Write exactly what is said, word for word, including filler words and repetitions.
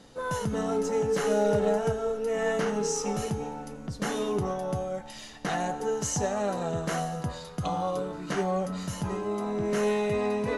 The mountains bow down and the seas will roar at the sound of your name.